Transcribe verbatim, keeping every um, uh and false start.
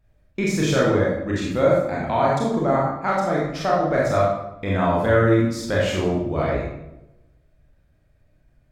It's the show where Richie Firth and I talk about how to make travel better in our very special way.